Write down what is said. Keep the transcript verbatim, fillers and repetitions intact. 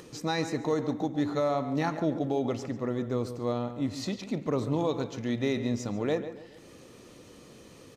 шестнайсет, който купиха няколко български правителства и всички празнуваха, че дойде един самолет.